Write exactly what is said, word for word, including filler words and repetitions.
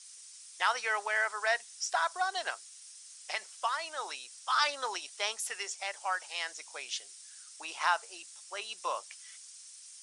Now that you're aware of a red, stop running them. And finally, finally, thanks to this head, heart, hands equation, we have a playbook